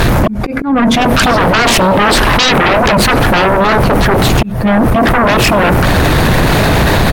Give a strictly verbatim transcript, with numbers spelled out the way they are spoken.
Technology preservation is further and software related to digital information.